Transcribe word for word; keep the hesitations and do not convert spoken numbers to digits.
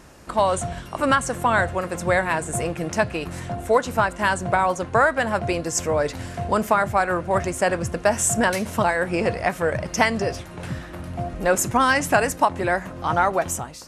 Cause of a massive fire at one of its warehouses in Kentucky. forty-five thousand barrels of bourbon have been destroyed. One firefighter reportedly said it was the best smelling fire he had ever attended. No surprise, that is popular on our website.